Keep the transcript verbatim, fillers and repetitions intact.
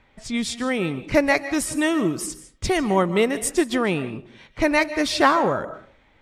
You stream. Connect the snooze. ten more minutes to dream. Connect the shower.